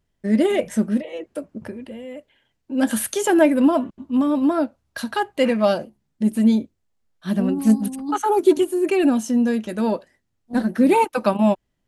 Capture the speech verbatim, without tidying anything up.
グレー、そう、グレーとグレー、なんか好きじゃないけど、まあ、まあ、まあ、かかってれば別に、あ、でうーもず、ずっとん。その聞き続けるのはしんどいけど、なんかグレーとかも、